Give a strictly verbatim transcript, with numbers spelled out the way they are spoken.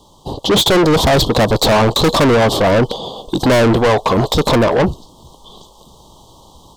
Just under the Facebook avatar and click on the iframe. It's named Welcome. Click on that one.